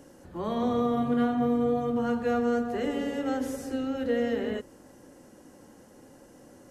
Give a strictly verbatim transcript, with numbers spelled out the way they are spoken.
Om Namo Bhagavate Vasudevaya.